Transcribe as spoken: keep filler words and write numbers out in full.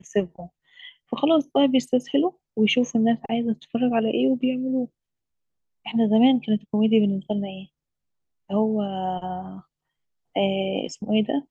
يسيبهم. فخلاص بقى بيستسهلوا ويشوفوا الناس عايزة تتفرج على ايه وبيعملوه. احنا زمان كانت الكوميديا بالنسبة لنا ايه؟ هو آه اسمه ايه ده،